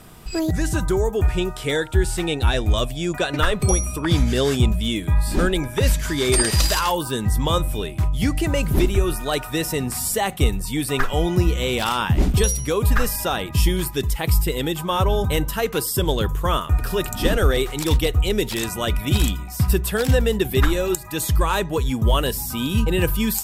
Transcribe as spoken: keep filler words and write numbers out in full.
This adorable pink character singing I Love You got nine point three million views, earning this creator thousands monthly. You can make videos like this in seconds using only A I. Just go to this site, choose the text-to-image model, and type a similar prompt. Click generate and you'll get images like these. To turn them into videos, describe what you want to see, and in a few